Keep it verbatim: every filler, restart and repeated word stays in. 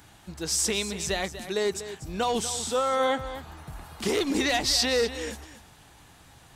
The same exact blitz. No, sir. Give me that shit.